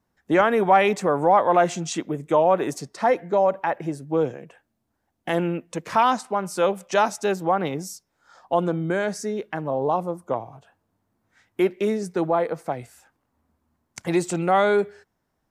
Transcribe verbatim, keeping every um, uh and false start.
The only way to a right relationship with God is to take God at His word and to cast oneself, just as one is, on the mercy and the love of God. It is the way of faith. It is to know